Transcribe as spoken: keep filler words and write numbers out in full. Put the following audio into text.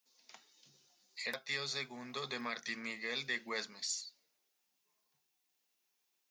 Era tío segundo de Martín Miguel de Güemes.